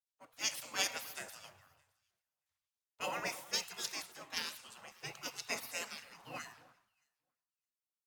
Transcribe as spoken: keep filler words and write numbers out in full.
who takes away the sins of the world. But when we think of the state of the gospels, when we think of the state of the lawyer,